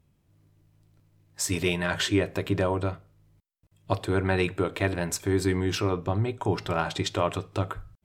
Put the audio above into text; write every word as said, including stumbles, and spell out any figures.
Szirénák siettek ide-oda. A Törmelékből kedvenc főzőműsorodban még kóstolást is tartottak.